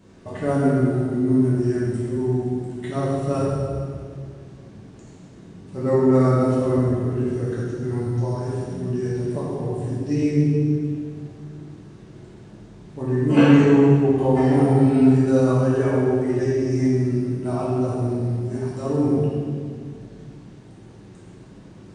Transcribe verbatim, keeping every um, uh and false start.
وكان المؤمنون لينفروا كافة فلولا نفر من كل فرقة منهم طائفة ليتفقهوا في الدين ولينذروا قومهم إذا رجعوا إليهم لعلهم يحذرون.